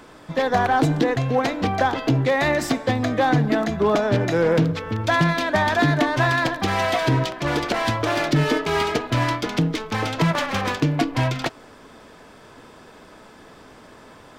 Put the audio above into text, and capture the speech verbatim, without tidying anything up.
Te darás de cuenta que si te engañan duele.